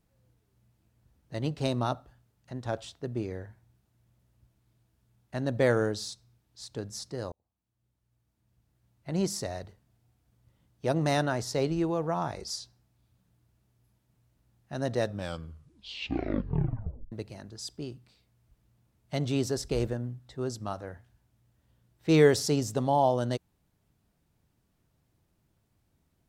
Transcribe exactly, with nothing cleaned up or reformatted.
Then he came up and touched the bier, and the bearers stood still. And he said, "Young man, I say to you, arise." And the dead man began to speak. And Jesus gave him to his mother. Fear seized them all, and they